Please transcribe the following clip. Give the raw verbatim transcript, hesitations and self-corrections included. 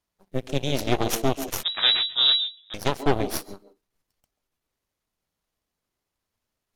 utilise les ressources des aphorismes.